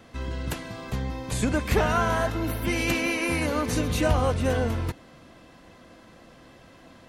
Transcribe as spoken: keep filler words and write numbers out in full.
To the cotton fields of Georgia.